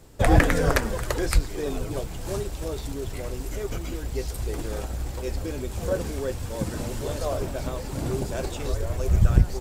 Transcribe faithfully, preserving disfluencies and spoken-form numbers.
This has been, you know, twenty plus years running. Every year it gets bigger. It's been an incredible red carpet. Last night at the House of Blues, I had a chance to play the nine.